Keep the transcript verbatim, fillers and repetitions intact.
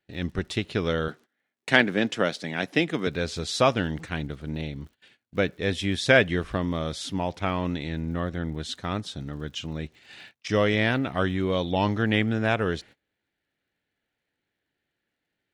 in particular kind of interesting. I think of it as a southern kind of a name. But as you said, you're from a small town in northern Wisconsin originally. Joyanne, are you a longer name than that, or is